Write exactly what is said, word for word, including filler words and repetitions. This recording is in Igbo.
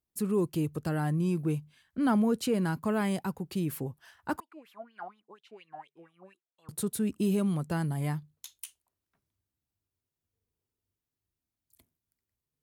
zuru oke pụtara n'igwe. Nna m ochie na-akọrọ anyị akụkọ ifo. Akụkọ ifo nna m ochie na-enwe ọtụtụ ihe mmụta na ya.